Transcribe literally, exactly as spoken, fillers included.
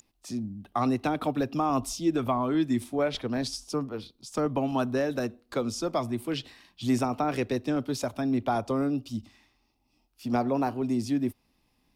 en étant complètement entier devant eux, des fois, je suis comme, c'est un, c'est un bon modèle d'être comme ça, parce que des fois, je, je les entends répéter un peu certains de mes patterns, puis, puis ma blonde, elle roule des yeux, des fois.